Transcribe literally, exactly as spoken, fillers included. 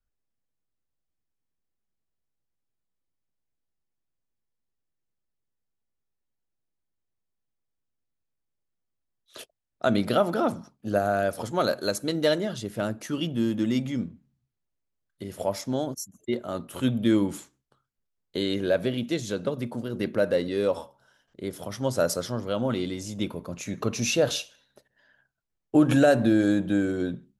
Ah, mais grave, grave. La, franchement, la, la semaine dernière, j'ai fait un curry de, de légumes. Et franchement, c'était un truc de ouf. Et la vérité, j'adore découvrir des plats d'ailleurs. Et franchement, ça, ça change vraiment les, les idées, quoi. Quand tu, quand tu cherches au-delà de, de,